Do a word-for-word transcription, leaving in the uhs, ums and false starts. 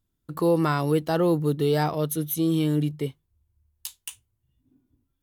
ego ma wetara obodo ya ọtụtụ ihe nrite.